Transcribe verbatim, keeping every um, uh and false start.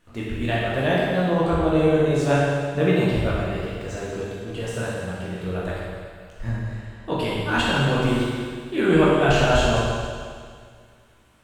tipp irányba nem dolgokban jövőn nézve, de mindenképpen vennék egy kezelőt, úgyhogy ezt szeretném megkérni tőletek. Oké, okay, más nem volt így. Jövő havi vásárlásra